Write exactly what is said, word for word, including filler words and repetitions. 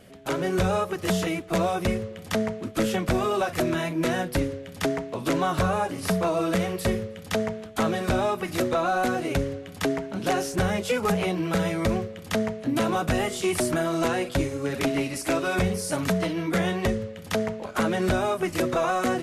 I'm in love with the shape of you. We push and pull like a magnet do. Although my heart is falling too, I'm in love with your body. And last night you were in my room, and now my bedsheets smell like you. Every day discovering something brand new. Well, I'm in love with your body.